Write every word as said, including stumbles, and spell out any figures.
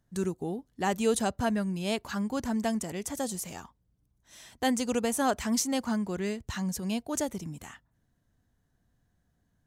누르고 라디오 좌파 명리의 광고 담당자를 찾아주세요. 딴지그룹에서 당신의 광고를 방송에 꽂아드립니다.